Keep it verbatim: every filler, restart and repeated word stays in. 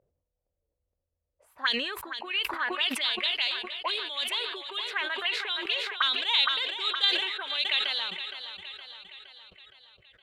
স্থানীয় কুকুরের থাকার জায়গাটায় ওই মজার কুকুর ছানাটার সঙ্গে আমরা একটা দুর্দান্ত সময় কাটালাম।